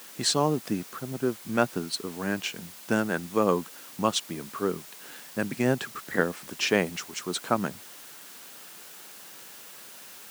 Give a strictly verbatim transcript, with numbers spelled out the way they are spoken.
He saw that the primitive methods of ranching, then in vogue, must be improved, and began to prepare for the change which was coming.